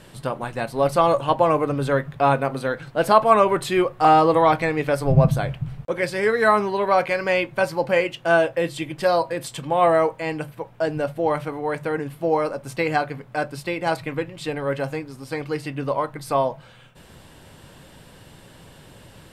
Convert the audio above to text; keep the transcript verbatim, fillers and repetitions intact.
Stuff like that. So let's hop on over to the Missouri, uh, not Missouri. Let's hop on over to uh, Little Rock Anime Festival website. Okay, so here we are on the Little Rock Anime Festival page. Uh, as you can tell, it's tomorrow and and the fourth, February third and fourth at the State House at the State House Convention Center, which I think is the same place they do the Arkansas